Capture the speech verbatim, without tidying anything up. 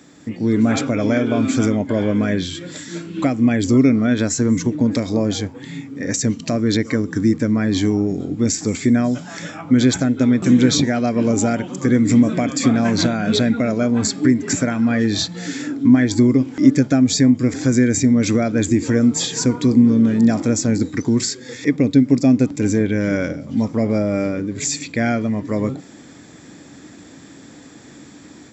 Incluir mais paralelo, vamos fazer uma prova mais, um bocado mais dura, não é? Já sabemos que o contra-relógio é sempre talvez aquele que dita mais o, o vencedor final, mas este ano também temos a chegada a Balazar, que teremos uma parte final já, já em paralelo, um sprint que será mais, mais duro, e tentamos sempre fazer assim umas jogadas diferentes, sobretudo no, em alterações de percurso. E pronto, o importante é trazer uh, uma prova diversificada, uma prova